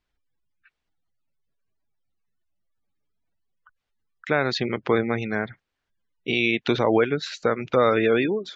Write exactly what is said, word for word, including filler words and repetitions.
Claro, sí me puedo imaginar. ¿Y tus abuelos están todavía vivos?